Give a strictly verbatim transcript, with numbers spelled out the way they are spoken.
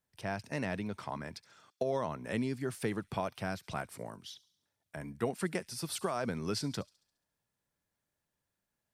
and adding a comment, or on any of your favorite podcast platforms. And don't forget to subscribe and listen to